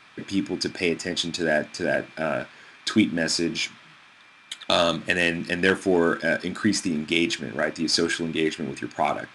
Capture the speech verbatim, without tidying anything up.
people to pay attention to that to that uh, tweet message, um, and then and therefore uh, increase the engagement, right? The social engagement with your product.